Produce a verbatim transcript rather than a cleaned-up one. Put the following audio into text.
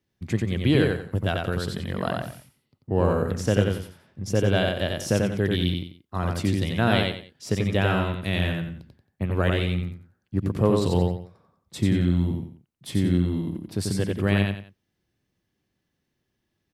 drinking a beer with that person in your life. Or instead of instead of that at seven thirty on a Tuesday night, sitting down and and writing your proposal to to to submit a grant